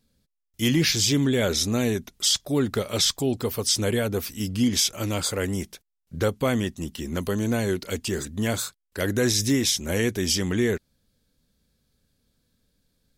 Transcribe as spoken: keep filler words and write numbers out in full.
И лишь земля знает, сколько осколков от снарядов и гильз она хранит, да памятники напоминают о тех днях, когда здесь, на этой земле,